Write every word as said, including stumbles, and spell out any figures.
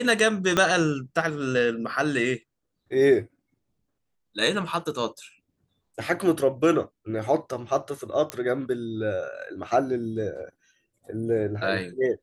هنا جنب بقى ال- بتاع المحل ايه. ايه؟ لقينا محطة قطر. حكمة ربنا ان يحط محطة القطر جنب ال- المحل ال- ال- ايوه. الحاجات.